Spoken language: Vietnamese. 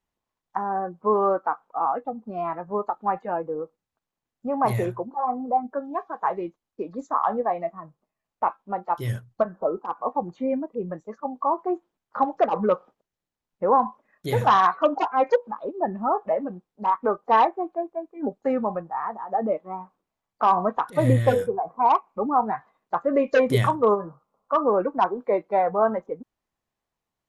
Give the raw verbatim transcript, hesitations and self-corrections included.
À, vừa tập ở trong nhà rồi vừa tập ngoài trời được. Nhưng mà chị Dạ, cũng đang đang cân nhắc là tại vì chị chỉ sợ như vậy này Thành. Tập mình tập dạ, mình tự tập ở phòng gym á, thì mình sẽ không có cái không có cái động lực, hiểu không? Tức dạ, là không có ai thúc đẩy mình hết để mình đạt được cái cái cái cái cái mục tiêu mà mình đã đã đã đề ra. Còn với tập với pê tê à, thì lại khác, đúng không nè? Tập với pê tê thì có dạ, người, có người lúc nào cũng kề kề bên này, chỉnh